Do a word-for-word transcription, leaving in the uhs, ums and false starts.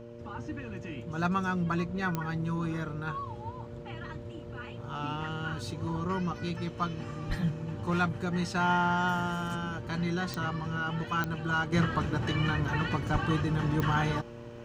Malamang ang balik niya mga New Year na. Uh, siguro makikipag-collab kami sa kanila sa mga Bukana vlogger pagdating ng ano pagka pwede ng Yumahe.